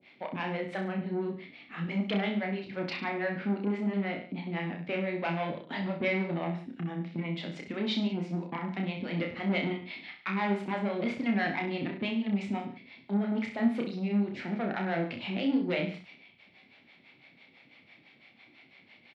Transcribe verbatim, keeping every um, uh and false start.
I'm as someone who um, is getting ready to retire, who isn't in a, in a very well, like a very well um, financial situation because you are financially independent. And as as a listener, I mean, I'm thinking to myself, well, it makes sense that you, Trevor, are okay with